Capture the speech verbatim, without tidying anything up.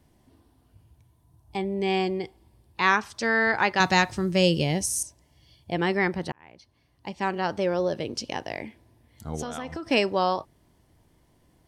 And then after I got back from Vegas and my grandpa died, I found out they were living together. Oh, so wow. I was like, okay, well,